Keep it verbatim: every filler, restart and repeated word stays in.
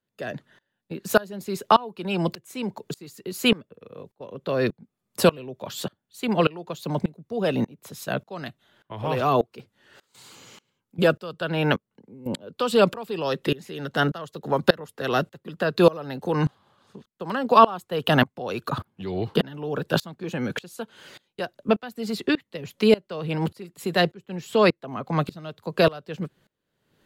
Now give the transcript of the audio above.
käyn. Niin sai sen siis auki niin, mutta SIM, siis SIM toi, se oli lukossa. SIM oli lukossa, mutta niin kuin puhelin itsessään, kone Aha. oli auki. Ja tuota niin, tosiaan profiloitiin siinä tämän taustakuvan perusteella, että kyllä täytyy olla niin kuin tuommoinen niin kuin ala-asteikäinen poika, Joo. kenen luuri tässä on kysymyksessä. Ja mä päästin siis yhteystietoihin, mutta sitä ei pystynyt soittamaan, kun mäkin sanoin, että kokeillaan, että jos me